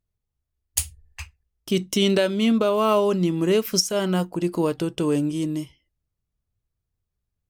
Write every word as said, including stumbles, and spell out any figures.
Kitinda mimba wao ni mrefu sana kuliko watoto wengine.